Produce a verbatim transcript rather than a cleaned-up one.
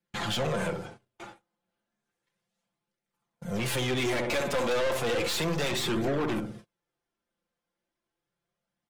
gezongen hebben. En wie van jullie herkent dan wel van ja, ik zing deze woorden